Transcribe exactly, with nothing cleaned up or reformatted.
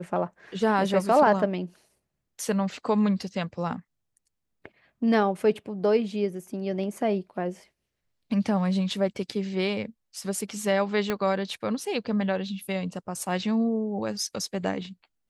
falar. Já, já ouvi falar. falar também. Você não ficou muito tempo lá? Não, foi tipo dois dias, assim, e eu nem saí quase. Então, a gente vai ter que ver. Se você quiser, eu vejo agora, tipo, eu não sei o que é melhor a gente ver antes, a passagem ou a hos- hospedagem.